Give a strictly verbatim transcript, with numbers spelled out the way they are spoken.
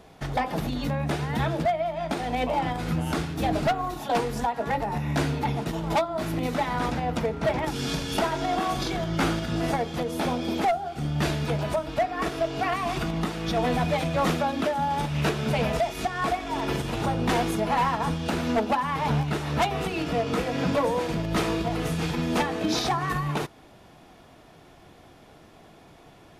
Like a fever, I'm with when it dance. Yeah, the road flows like a river, pulls me around every bend. Stop me, won't you? Heard this one before. Yeah, the one that I surprise, showing up in your front door, saying this out there, what makes you have? Why ain't leaving in the mood? Not be shy.